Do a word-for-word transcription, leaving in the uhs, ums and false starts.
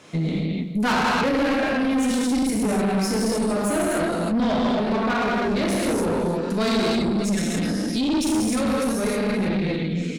Да, это не защитит тебя все сто процентов, но пока ты инвестору твою компетентность и несет свои энергии.